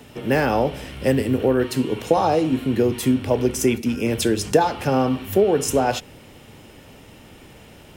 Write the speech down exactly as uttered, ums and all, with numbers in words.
now, and in order to apply, you can go to public safety answers dot com forward slash